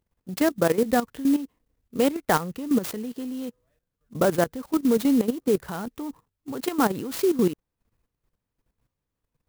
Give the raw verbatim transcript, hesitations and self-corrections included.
جب بڑے ڈاکٹر نے میرے ٹانگ کے مسئلے کے لیے بذات خود مجھے نہیں دیکھا تو مجھے مایوسی ہوئی۔